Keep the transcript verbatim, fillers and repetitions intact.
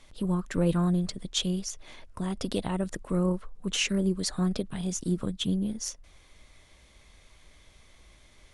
He walked right on into the chase, glad to get out of the grove, which surely was haunted by his evil genius.